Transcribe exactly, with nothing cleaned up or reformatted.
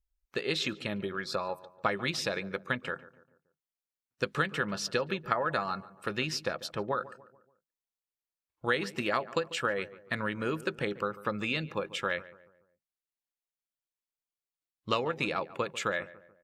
The issue can be resolved by resetting the printer. The printer must still be powered on for these steps to work. Raise the output tray and remove the paper from the input tray. Lower the output tray.